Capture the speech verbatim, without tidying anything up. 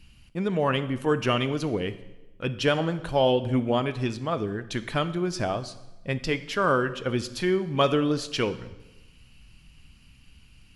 In the morning, before Johnny was awake, a gentleman called who wanted his mother to come to his house and take charge of his two motherless children.